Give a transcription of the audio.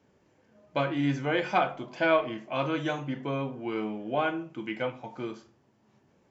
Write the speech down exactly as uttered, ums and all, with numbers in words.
but it is very hard to tell if other young people will want to become hawkers